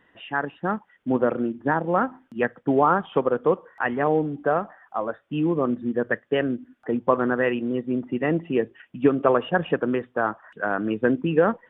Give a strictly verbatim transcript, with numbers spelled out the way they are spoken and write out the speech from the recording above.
xarxa, modernitzar-la i actuar sobretot allà on a l'estiu doncs, hi detectem que hi poden haver-hi més incidències i on la xarxa també està eh, més antiga,